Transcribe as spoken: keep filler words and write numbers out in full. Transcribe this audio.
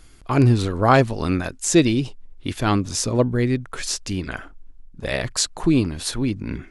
On his arrival in that city, he found the celebrated Christina, the ex-queen of Sweden.